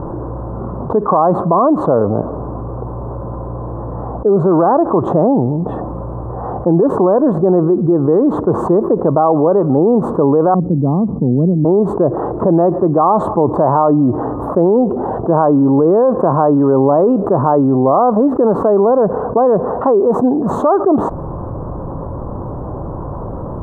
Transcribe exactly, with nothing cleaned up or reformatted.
to Christ's bondservant. It was a radical change. And this letter is going to get very specific about what it means to live out the gospel, what it means to connect the gospel to how you think, to how you live, to how you relate, to how you love. He's going to say later, later, hey, it's circumcision.